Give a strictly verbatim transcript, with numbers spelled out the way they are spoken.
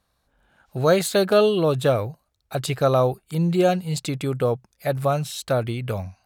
Viceregal लजआव आथिखालाव Indian institute of advanced study दं।